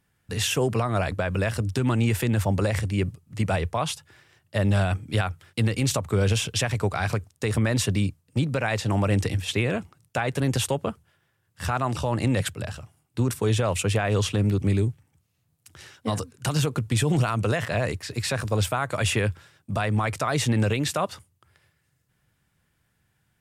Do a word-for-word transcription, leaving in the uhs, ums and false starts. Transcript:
Dat is zo belangrijk bij beleggen. De manier vinden van beleggen die, je, die bij je past. En uh, ja, in de instapcursus zeg ik ook eigenlijk tegen mensen die niet bereid zijn om erin te investeren, tijd erin te stoppen, ga dan gewoon index beleggen. Doe het voor jezelf, zoals jij heel slim doet, Milou. Want ja. dat is ook het bijzondere aan beleggen. Hè. Ik, ik zeg het wel eens vaker, als je bij Mike Tyson in de ring stapt,